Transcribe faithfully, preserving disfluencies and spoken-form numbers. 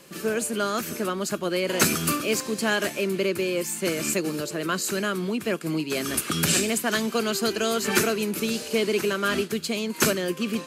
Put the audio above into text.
First Love, que vamos a poder escuchar en breves eh, segundos. Además suena muy pero que muy bien. También estarán con nosotros Robin Thicke, Kendrick Lamar y two Chainz con el Give It